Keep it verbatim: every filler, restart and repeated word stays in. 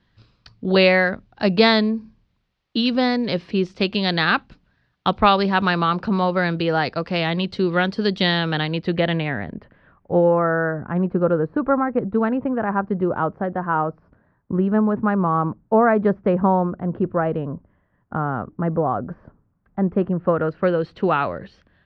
where, again, even if he's taking a nap, I'll probably have my mom come over and be like, okay, I need to run to the gym and I need to get an errand, or I need to go to the supermarket, do anything that I have to do outside the house, leave him with my mom, or I just stay home and keep writing uh, my blogs and taking photos for those two hours.